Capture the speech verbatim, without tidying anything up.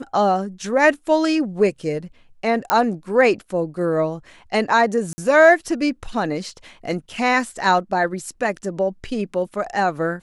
a dreadfully wicked and ungrateful girl, and I deserve to be punished and cast out by respectable people forever.